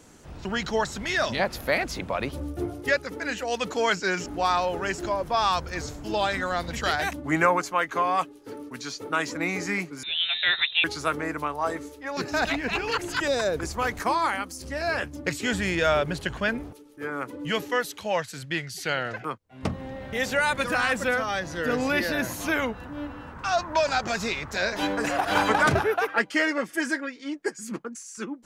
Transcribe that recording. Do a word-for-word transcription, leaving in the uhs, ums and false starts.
three-course meal. Yeah, it's fancy, buddy. You have to finish all the courses while Race Car Bob is flying around the track. We know it's my car. We're just nice and easy. Pictures I've made in my life. You look, you look scared. It's my car. I'm scared. Excuse me, uh, Mister Quinn? Yeah? Your first course is being served. Huh. Here's your appetizer. Delicious yeah. soup. Oh, bon appetit. I can't even physically eat this much soup.